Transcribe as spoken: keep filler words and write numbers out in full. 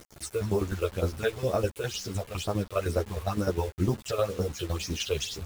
wstępu dla każdego, ale też zapraszamy pary zakochane, bo lub czarny przynosi szczęście.